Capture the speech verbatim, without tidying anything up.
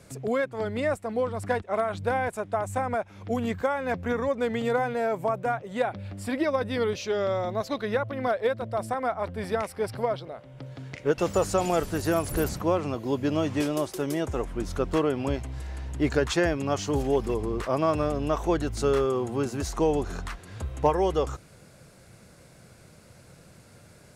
У этого места, можно сказать, рождается та самая уникальная природная минеральная вода Я. Сергей Владимирович, насколько я понимаю, это та самая артезианская скважина. Это та самая артезианская скважина глубиной девяносто метров, из которой мы и качаем нашу воду. Она на, находится в известковых породах.